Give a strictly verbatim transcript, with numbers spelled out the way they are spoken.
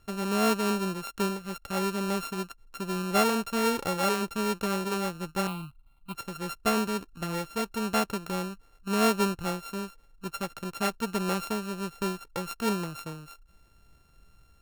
and the nerve end in the skin has carried a message to the involuntary or voluntary ganglia of the brain, which has responded by reflecting back again nerve impulses which have contracted the muscles of the feet or skin muscles.